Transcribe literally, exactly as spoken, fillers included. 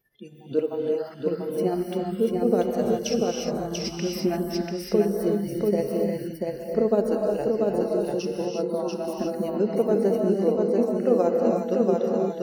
Prowadzę, prowadzę, prowadzę do służby, następnie wyprowadzę, wyprowadzę, wprowadzę,